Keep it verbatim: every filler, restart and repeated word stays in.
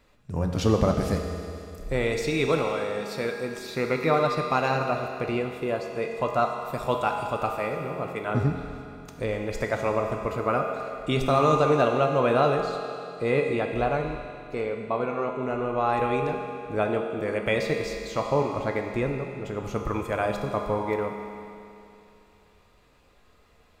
De momento solo para P C. Eh, sí, bueno, eh, se, se ve que van a separar las experiencias de J C J y J C E, ¿no? Al final, uh-huh. eh, en este caso lo van a hacer por separado. Y están hablando también de algunas novedades eh, y aclaran que va a haber una nueva heroína de daño de D P S, que es Sojourn, cosa que entiendo, no sé cómo se pronunciará esto, tampoco quiero